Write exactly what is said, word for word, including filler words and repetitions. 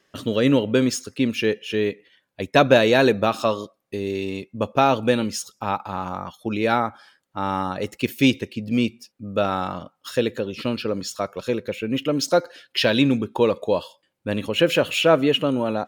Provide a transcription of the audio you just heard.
אנחנו ראינו הרבה משחקים ש, שהייתה בעיה לבחר אה, בפער בין המשח... החוליה ההתקפית, הקדמית, בחלק הראשון של המשחק, לחלק השני של המשחק, כשעלינו בכל הכוח. ואני חושב שעכשיו יש לנו על, ה,